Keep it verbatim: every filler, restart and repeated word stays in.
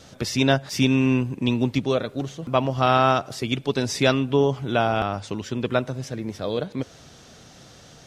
campesina sin ningún tipo de recursos. Vamos a seguir potenciando la solución de plantas desalinizadoras.